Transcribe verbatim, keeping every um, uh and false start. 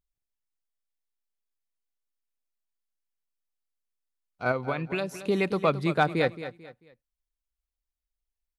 one plus के लिए तो पबजी काफी अच्छा